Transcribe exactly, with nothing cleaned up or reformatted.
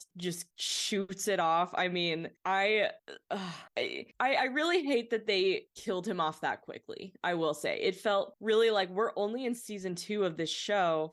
just shoots it off. I mean, I, uh, I I really hate that they killed him off that quickly. I will say it felt really like we're only in season two of this show